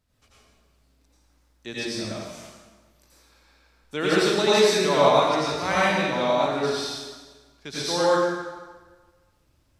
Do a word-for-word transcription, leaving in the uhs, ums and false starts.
It's enough. There is a place in God, there's a time in God, there's historic